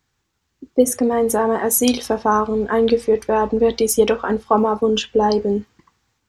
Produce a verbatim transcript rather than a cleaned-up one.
Bis gemeinsame Asylverfahren eingeführt werden, wird dies jedoch ein frommer Wunsch bleiben.